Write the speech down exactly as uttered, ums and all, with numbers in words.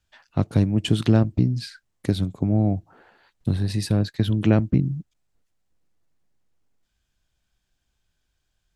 Acá hay muchos glampings que son como, no sé si sabes qué es un glamping.